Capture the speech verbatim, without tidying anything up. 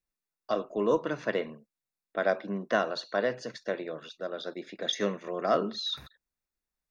El color preferent per a pintar les parets exteriors de les edificacions rurals